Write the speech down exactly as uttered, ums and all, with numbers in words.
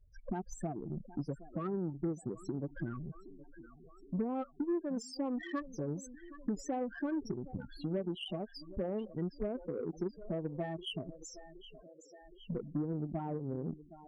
Scrap selling is a fine business in the town. There are even some hatters who sell hunting caps ready shot, torn and perforated for the bad shots. But the only buyer